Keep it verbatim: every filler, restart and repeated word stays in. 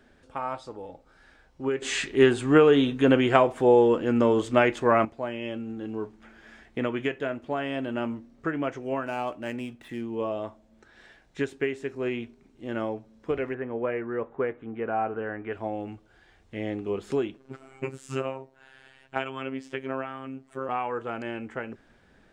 possible, which is really going to be helpful in those nights where I'm playing and we're, you know, we get done playing and I'm pretty much worn out and I need to uh, just basically, you know, put everything away real quick and get out of there and get home and go to sleep. So I don't want to be sticking around for hours on end trying to